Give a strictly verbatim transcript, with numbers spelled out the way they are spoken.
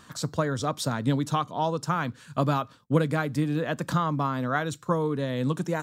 a player's upside. You know, we talk all the time about what a guy did at the combine or at his pro day and look at the